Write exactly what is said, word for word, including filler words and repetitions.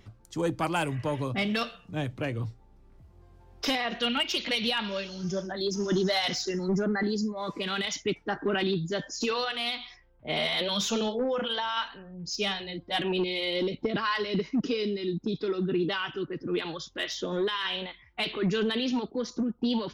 Ci vuoi parlare un poco? Eh, no. eh prego. Certo, noi ci crediamo in un giornalismo diverso, in un giornalismo che non è spettacolarizzazione, eh, non sono urla, sia nel termine letterale che nel titolo gridato che troviamo spesso online. Ecco, il giornalismo costruttivo